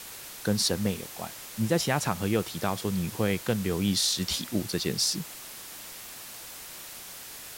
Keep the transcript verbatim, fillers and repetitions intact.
跟审美有关。你在其他场合也有提到说你会更留意实体物这件事。